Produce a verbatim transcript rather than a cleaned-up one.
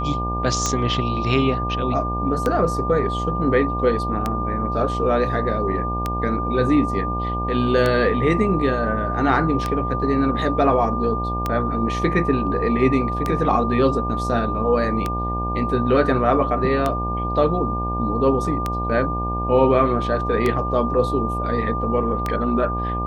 بس مش اللي هي مش قوي. اه بس لا بس كويس، شوط من بعيد كويس، ما يعني ما تعرفش تقول عليه حاجه قوي يعني. كان لذيذ يعني. ال- الهيدنج، آه، انا عندي مشكله في الحته دي، ان انا بحب العب عرضيات، فاهم؟ مش فكره ال- الهيدنج، فكره العرضيات ذات نفسها، اللي هو يعني انت دلوقتي انا بلعب لك عرضيه حطها جول، الموضوع بسيط، فاهم؟ هو بقى مش عارف تلاقيه حطها براسه في اي حته بره الكلام ده.